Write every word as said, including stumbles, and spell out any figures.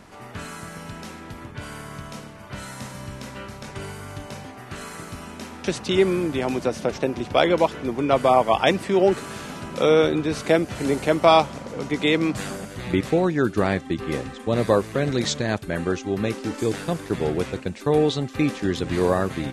Das Team, die haben uns das verständlich beigebracht, eine wunderbare Einführung äh, in das Camp, in den Camper äh, gegeben. Before your drive begins, one of our friendly staff members will make you feel comfortable with the controls and features of your R V.